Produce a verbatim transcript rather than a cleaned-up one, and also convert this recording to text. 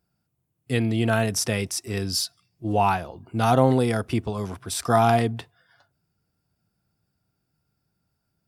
in the United States is wild. Not only are people overprescribed,